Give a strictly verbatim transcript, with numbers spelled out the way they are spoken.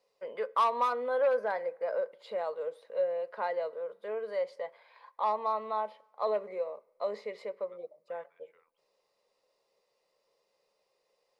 Almanları özellikle şey alıyoruz, e, kale alıyoruz. Diyoruz ya işte Almanlar alabiliyor, alışveriş yapabiliyor.